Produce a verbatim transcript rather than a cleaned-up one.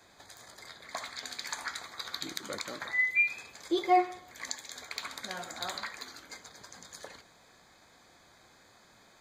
Get it back up. Beaker. No, no.